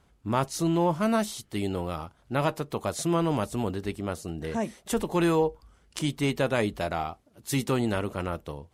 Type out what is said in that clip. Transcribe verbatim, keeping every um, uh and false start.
松の話というのが長田とか須磨の松も出てきますんで、はい、ちょっとこれを聞いていただいたら追悼になるかなと